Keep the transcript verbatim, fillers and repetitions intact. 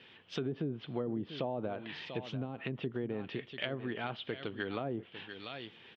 So this is where we saw that it's not integrated into every aspect of your life.